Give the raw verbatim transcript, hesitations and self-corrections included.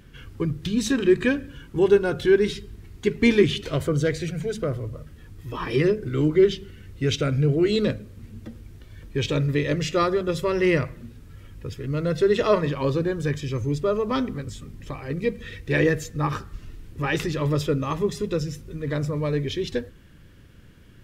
Und diese Lücke wurde natürlich gebilligt, auch vom Sächsischen Fußballverband. Weil, logisch, hier stand eine Ruine. Hier stand ein W M-Stadion, das war leer. Das will man natürlich auch nicht. Außerdem Sächsischer Fußballverband, wenn es einen Verein gibt, der jetzt nach, weiß ich auch, was für einen Nachwuchs tut, das ist eine ganz normale Geschichte.